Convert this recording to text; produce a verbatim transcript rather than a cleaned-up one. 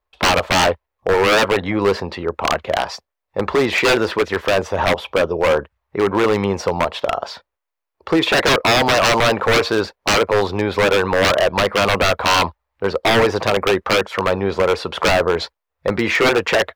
Spotify, or wherever you listen to your podcast. And please share this with your friends to help spread the word. It would really mean so much to us. Please check out all my online courses, articles, newsletter, and more at mike reynolds dot com. There's always a ton of great perks for my newsletter subscribers. And be sure to check